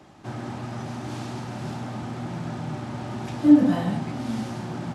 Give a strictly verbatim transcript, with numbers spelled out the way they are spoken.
In the back.